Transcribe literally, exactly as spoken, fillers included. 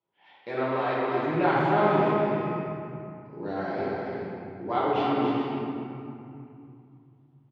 And I'm like, if you're not from here, right, why would you?